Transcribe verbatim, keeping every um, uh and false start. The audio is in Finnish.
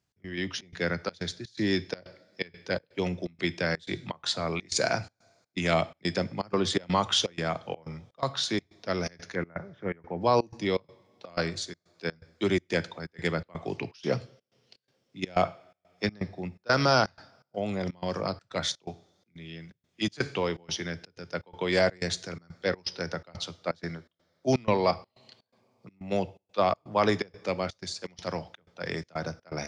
hyvin yksinkertaisesti siitä, että jonkun pitäisi maksaa lisää. Ja niitä mahdollisia maksajia on kaksi tällä hetkellä. Se on joko valtio tai sitten yrittäjät, kun he tekevät vakuutuksia. Ja ennen kuin tämä ongelma on ratkaistu, niin itse toivoisin, että tätä koko järjestelmän perusteita katsottaisiin nyt kunnolla, mutta valitettavasti sellaista rohkeutta ei taida tällä